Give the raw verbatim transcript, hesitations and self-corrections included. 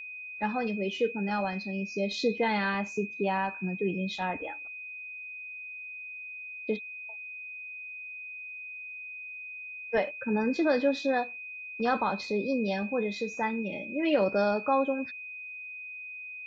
然后你回去可能要完成一些试卷呀、习题啊，可能就已经十二点了。就是对，可能这个就是你要保持一年或者是三年，因为有的高中